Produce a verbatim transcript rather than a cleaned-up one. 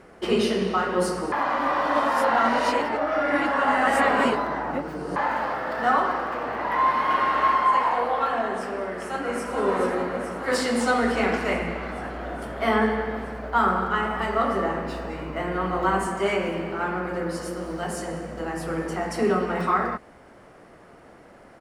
Vacation Bible School. No? It's like Awanas or Sunday school or it's a Christian summer camp thing. And um, I, I loved it actually. And on the last day, I remember there was this little lesson that I sort of tattooed on my heart.